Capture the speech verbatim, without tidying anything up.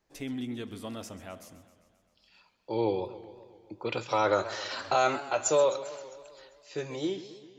Themen liegen dir besonders am Herzen? Oh, gute Frage. Ähm, also für mich